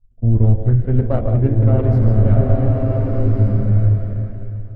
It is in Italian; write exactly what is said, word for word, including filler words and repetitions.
scuro mentre le parti ventrali sono bianche.